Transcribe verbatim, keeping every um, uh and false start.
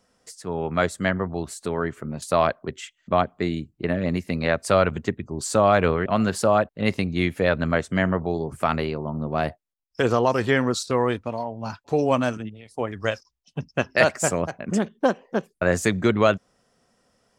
or most memorable story from the site, which might be, you know, anything outside of a typical site or on the site, anything you found the most memorable or funny along the way. There's a lot of humorous stories, but I'll uh, pull one out of the air for you, Brett. Excellent. There's some good ones.